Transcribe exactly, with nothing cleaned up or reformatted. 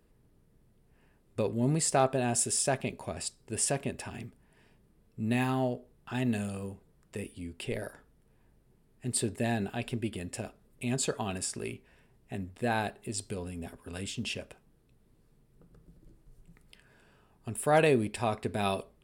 But when we stop and ask the second question, the second time, now I know that you care. And so then I can begin to answer honestly, and that is building that relationship. On Friday, we talked about